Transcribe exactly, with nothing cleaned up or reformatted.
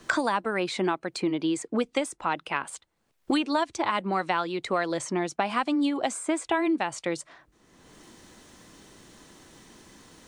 collaboration opportunities with this podcast. We'd love to add more value to our listeners by having you assist our investors